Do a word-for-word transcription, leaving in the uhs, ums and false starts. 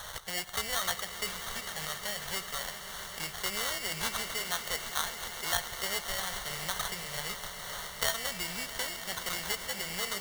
Il est connu en matière statistique comme un temps record. Il est connu le Digital Market Act, l'acte référence sur le marché numérique, permet de lutter contre les effets de monopole.